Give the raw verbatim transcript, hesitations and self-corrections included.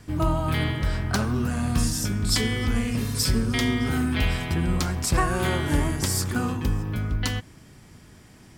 More or less too late to learn through our telescope.